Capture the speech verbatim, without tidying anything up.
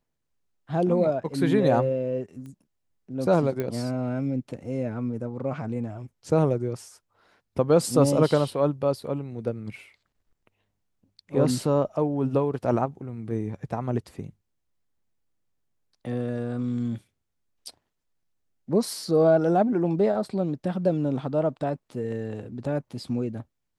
هل يلا هو ال اكسجين يا عم. سهلة الاكسجين؟ دي يا بس. عم انت ايه يا عم، ده بالراحة علينا يا عم. سهلة دي بس. طب يس اسألك انا ماشي. سؤال بقى، سؤال مدمر. قول. يس اول دورة العاب اولمبية اتعملت فين؟ أم... بص، هو الالعاب الاولمبيه اصلا متاخده من الحضاره بتاعت بتاعت اسمه ايه ده،